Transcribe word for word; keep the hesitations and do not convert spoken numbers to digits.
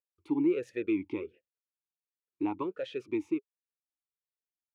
Tournée S V B U K. La banque H S B C